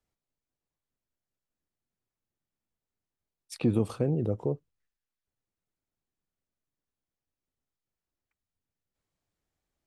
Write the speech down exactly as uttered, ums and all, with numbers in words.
Schizophrénie, d'accord?